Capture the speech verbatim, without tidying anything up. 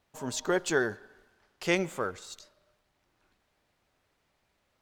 from Scripture, king first.